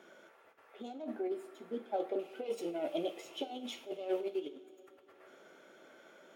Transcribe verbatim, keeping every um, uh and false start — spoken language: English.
Penn agrees to be taken prisoner in exchange for their release.